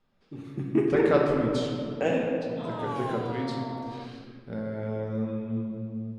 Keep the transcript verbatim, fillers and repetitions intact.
T K Twitch. T K Twitch.